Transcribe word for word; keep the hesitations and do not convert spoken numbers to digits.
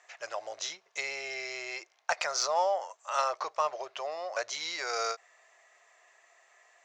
la Normandie. Et à quinze ans, un copain breton a dit euh,